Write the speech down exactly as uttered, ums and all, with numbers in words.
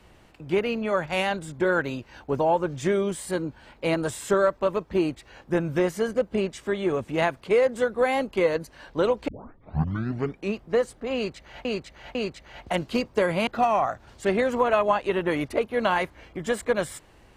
getting your hands dirty with all the juice and, and the syrup of a peach, then this is the peach for you. If you have kids or grandkids, little kids even eat this peach, peach, peach, and keep their hand car. So here's what I want you to do. You take your knife, you're just going to